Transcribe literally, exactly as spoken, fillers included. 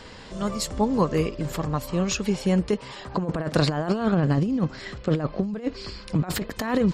No dispongo de información suficiente como para trasladarla al granadino, pues la cumbre va a afectar en